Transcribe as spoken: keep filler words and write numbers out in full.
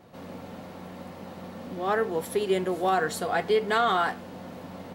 Water will feed into water, so I did not